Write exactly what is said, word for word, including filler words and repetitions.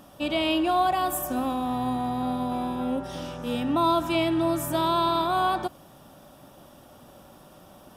Em oração e move-nos a